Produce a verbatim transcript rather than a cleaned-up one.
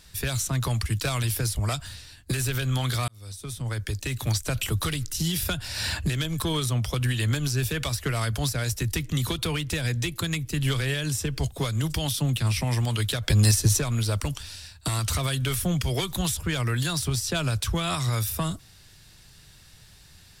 Faire cinq ans plus tard, les faits sont là. Les événements graves se sont répétés, constate le collectif. Les mêmes causes ont produit les mêmes effets parce que la réponse est restée technique, autoritaire et déconnectée du réel. C'est pourquoi nous pensons qu'un changement de cap est nécessaire. Nous appelons à un travail de fond pour reconstruire le lien social à Thouars. Fin